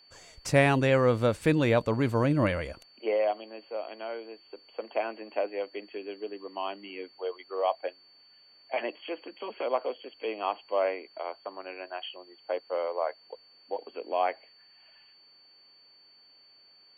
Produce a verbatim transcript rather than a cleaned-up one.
town there of uh, Finley up the Riverina area. Yeah, I mean, there's uh, I know there's some towns in Tassie I've been to that really remind me of where we grew up, and and it's just it's also like I was just being asked by uh, someone in a national newspaper, like what, what was it like